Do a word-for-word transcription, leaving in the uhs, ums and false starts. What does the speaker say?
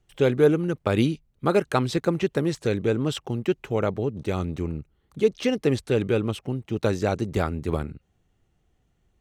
طٲلب علم نہٕ پری، مگر کم سے کم چھ تمِس طٲلب علمس کُن تہِ تھوڑا بہت دیان دیُن، ییٚتہِ چھِنہٕ تمِس طٲلب علمس کُن تیوٗتاہ زیادٕ دیان دِوان۔